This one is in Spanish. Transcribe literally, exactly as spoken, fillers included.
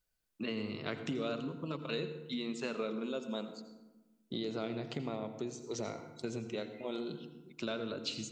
eh, activarlo con la pared y encerrarlo en las manos. Y esa vaina quemaba, pues, o sea, se sentía como el, claro, la chispa